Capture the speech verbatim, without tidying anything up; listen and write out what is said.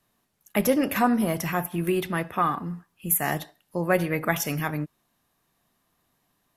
"I didn't come here to have you read my palm," he said, already regretting having